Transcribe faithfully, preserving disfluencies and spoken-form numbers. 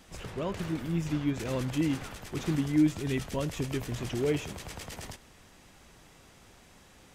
It's a relatively easy to use L M G, which can be used in a bunch of different situations.